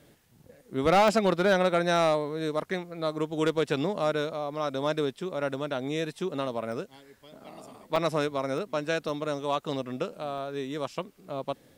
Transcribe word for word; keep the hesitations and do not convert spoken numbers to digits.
വിവരാവകാശം കൊടുത്തിട്ട് ഞങ്ങൾ കഴിഞ്ഞ വർക്കിംഗ് ഗ്രൂപ്പ് കൂടി പോയി ചെന്നു. അവർ നമ്മൾ ആ ഡിമാൻഡ് വെച്ചു. അവർ ആ ഡിമാൻഡ് അംഗീകരിച്ചു എന്നാണ് പറഞ്ഞത്, ഭരണസമിതി പറഞ്ഞത്. പഞ്ചായത്ത് മെമ്പർ ഞങ്ങൾക്ക് വാക്ക് തന്നിട്ടുണ്ട്. ഈ വർഷം